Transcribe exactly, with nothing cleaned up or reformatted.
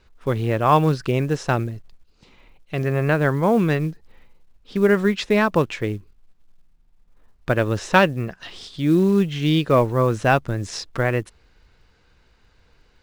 for he had almost gained the summit, and in another moment he would have reached the apple tree. But of a sudden, a huge eagle rose up and spread its